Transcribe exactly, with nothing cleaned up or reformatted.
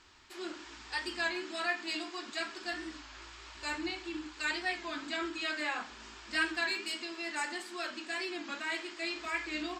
अधिकारियों द्वारा ठेलों को जब्त कर, करने की कार्यवाही को अंजाम दिया गया। जानकारी देते हुए राजस्व अधिकारी ने बताया कि कई बार ठेलों